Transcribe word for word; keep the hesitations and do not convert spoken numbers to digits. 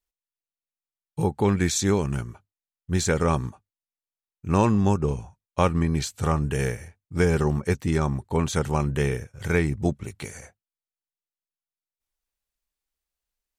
O conditionem miseram non modo administrande verum etiam conservande rei publicae.